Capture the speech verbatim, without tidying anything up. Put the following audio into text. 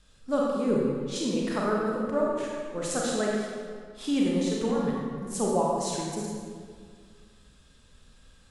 Look you, she may cover it with a brooch, or such like heathenish adornment, and so walk the streets of